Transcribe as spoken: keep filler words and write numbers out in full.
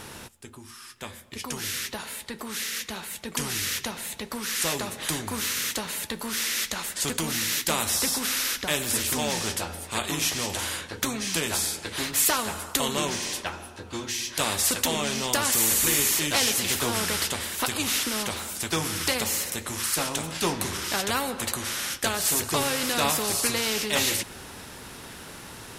Der Gustav, der Gustav, der Gustav, der Gustav, der Gustav, Gustav, der Gustav, so dumm das, en sich fragen, ha ich noch, das, sau dumm, das, so dumm das, en sich fragen, ha ich noch, das, der Gustav, dumm, erlaubt, dass einer so blöd ist.